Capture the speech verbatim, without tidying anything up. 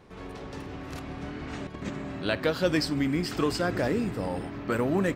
La caja de suministros ha caído, pero un